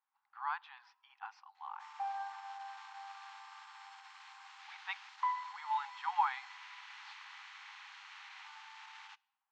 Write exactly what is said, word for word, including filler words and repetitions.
Grudges eat us alive. We think we will enjoy